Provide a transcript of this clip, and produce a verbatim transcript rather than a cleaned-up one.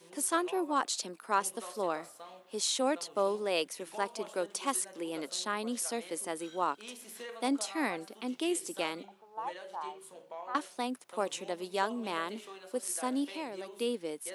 Cassandra watched him cross the floor. His short bow legs reflected grotesquely in its shiny surface as he walked, then turned and gazed again. A half-length portrait of a young man with sunny hair like David's